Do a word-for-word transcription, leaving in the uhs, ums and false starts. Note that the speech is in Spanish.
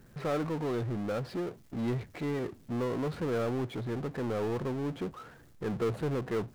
Algo con el gimnasio y es que no, no se me da mucho, siento que me aburro mucho, entonces lo que